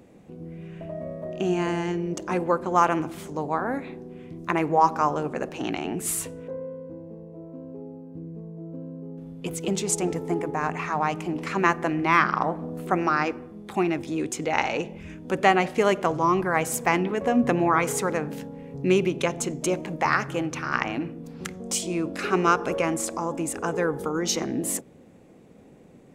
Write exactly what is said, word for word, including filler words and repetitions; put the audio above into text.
And I work a lot on the floor, and I walk all over the paintings. It's interesting to think about how I can come at them now from my point of view today, but then I feel like the longer I spend with them, the more I sort of maybe get to dip back in time to come up against all these other versions.